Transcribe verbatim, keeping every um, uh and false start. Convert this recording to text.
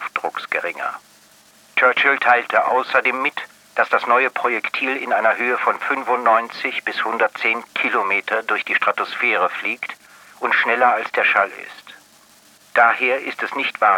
Luftdrucks geringer. Churchill teilte außerdem mit, dass das neue Projektil in einer Höhe von fünfundneunzig bis hundertzehn Kilometer durch die Stratosphäre fliegt und schneller als der Schall ist. Daher ist es nicht wahr,